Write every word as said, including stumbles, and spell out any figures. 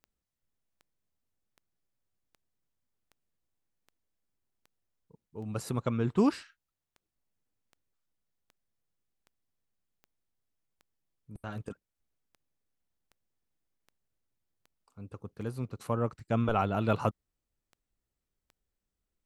بس ما كملتوش. لا انت انت كنت لازم تتفرج تكمل على الاقل لحد.